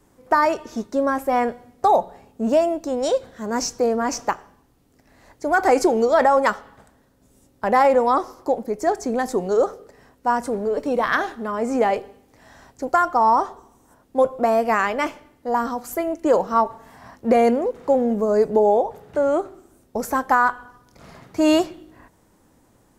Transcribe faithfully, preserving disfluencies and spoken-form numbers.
絶対引きません と元気に話していました. Chúng ta thấy chủ ngữ ở đâu nhỉ? Ở đây đúng không? Cụm phía trước chính là chủ ngữ. Và chủ ngữ thì đã nói gì đấy? Chúng ta có một bé gái này là học sinh tiểu học đến cùng với bố từ Osaka. Thì